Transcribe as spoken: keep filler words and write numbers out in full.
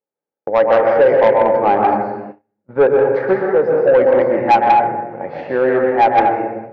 Like I say oftentimes, the truth doesn't always make me happy, but I sure am happy